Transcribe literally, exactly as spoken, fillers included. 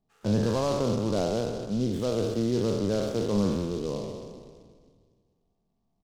En acabar la temporada, Nicks va decidir retirar-se com a jugador.